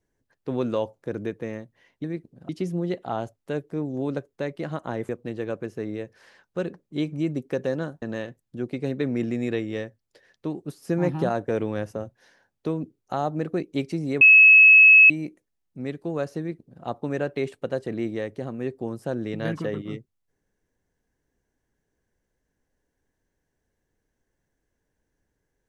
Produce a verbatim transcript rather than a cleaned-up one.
तो वो लॉक कर देते हैं। ये भी ये चीज मुझे आज तक वो लगता है कि हाँ आईफी अपने जगह पे सही है, पर एक ये दिक्कत है ना है जो कि कहीं पे मिल ही नहीं रही है, तो उससे मैं हम्म। क्या करूं ऐसा। तो आप मेरे को एक चीज ये कि मेरे को वैसे भी आपको मेरा टेस्ट पता चल ही गया है कि हाँ मुझे कौन सा लेना बिल्कुल बिल्कुल। चाहिए।